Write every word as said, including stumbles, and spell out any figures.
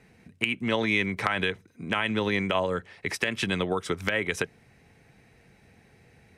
eight million kind of nine million dollars extension in the works with Vegas.